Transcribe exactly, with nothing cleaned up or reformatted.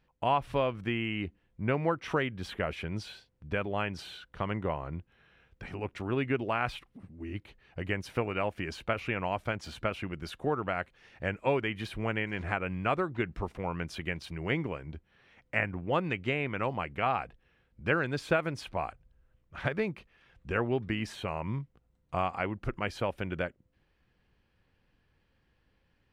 off of the no more trade discussions, deadlines come and gone. They looked really good last week against Philadelphia, especially on offense, especially with this quarterback. And, oh, they just went in and had another good performance against New England and won the game. And, oh, my God, they're in the seventh spot. I think there will be some, uh, I would put myself into that